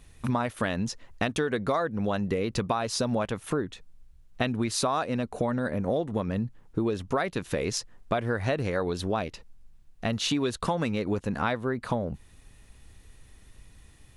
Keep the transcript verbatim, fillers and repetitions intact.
my friends entered a garden one day to buy somewhat of fruit. And we saw in a corner an old woman who was bright of face, but her head hair was white, and she was combing it with an ivory comb.